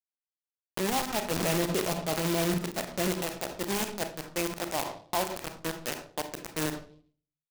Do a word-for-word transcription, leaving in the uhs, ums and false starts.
We all have the benefit of government to extend their subsidies, but to think about how to assist their opportunity.